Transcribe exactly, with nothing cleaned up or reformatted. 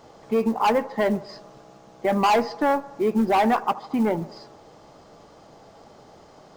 gegen alle Trends, der Meister gegen seine Abstinenz.